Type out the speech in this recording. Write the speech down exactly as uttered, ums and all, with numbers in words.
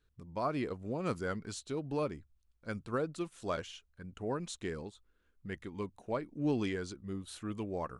The body of one of them is still bloody, and threads of flesh and torn scales make it look quite woolly as it moves through the water.